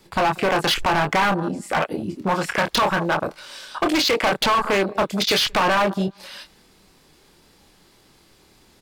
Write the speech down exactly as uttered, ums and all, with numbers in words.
kalafiora ze szparagami, z, może z karczochem nawet. Oczywiście karczochy, oczywiście szparagi.